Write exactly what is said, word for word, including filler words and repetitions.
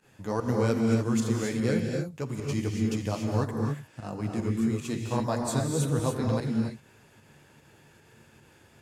Gardner-Webb University Radio, W G W G dot org. Uh, we do appreciate Carmike Cinemas for helping to make